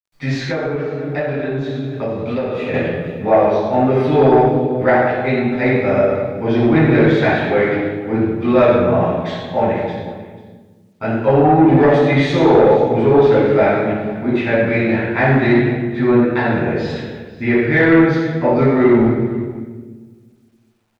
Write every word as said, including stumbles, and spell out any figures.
discovered evidence of bloodshed whilst on the floor, wrapped in paper, was a window sash with blood marks on it. An old rusty saw was also found, which had been handed to an analyst. The appearance of the room